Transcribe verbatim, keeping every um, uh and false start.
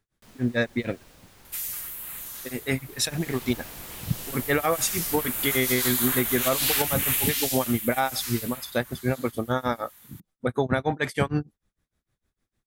el día de viernes. Eh, eh, esa es mi rutina. ¿Por qué lo hago así? Porque le quiero dar un poco más de enfoque como a mis brazos y demás. Sabes que soy una persona pues con una complexión